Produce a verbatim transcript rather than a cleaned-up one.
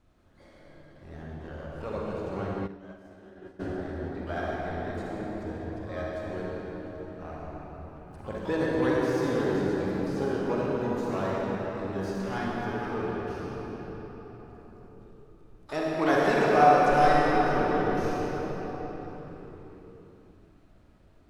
And uh, Philip has joined me in that series, and we'll be back again next week to, to add to it. Um, but it's been a great series as we consider what it looks like in this time for courage. And when I think about a time for courage,